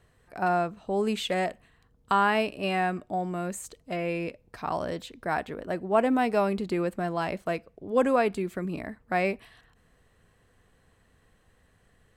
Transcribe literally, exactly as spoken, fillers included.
of holy shit, I am almost a college graduate. Like, what am I going to do with my life? Like, what do I do from here, right?